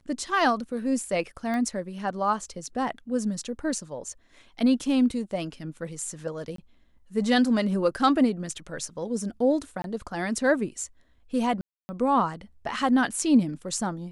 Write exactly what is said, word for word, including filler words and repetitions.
The child for whose sake Clarence Hervey had lost his bet was Mister Percival's, and he came to thank him for his civility. The gentleman who accompanied Mister Percival was an old friend of Clarence Hervey's. He had met him abroad, but had not seen him for some years.